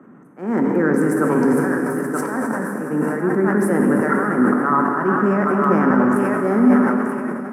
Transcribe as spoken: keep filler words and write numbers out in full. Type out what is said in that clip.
And Irresistible Desserts starts by saving thirty-three percent with their line of all body care and candles.